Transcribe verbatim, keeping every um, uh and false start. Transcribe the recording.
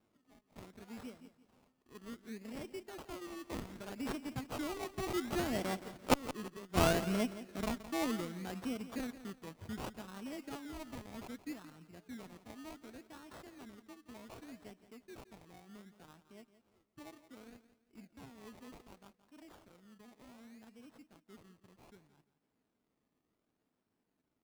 Porta di gente. Il reddito aumentando, la disoccupazione per il zero. Il governo raccoglie il maggior gettito fiscale da una base più ampia, più raccogliendo le tasse, ma nel complesso i gettiti fiscali aumentate perché il paese stava crescendo a una velocità così impressionante.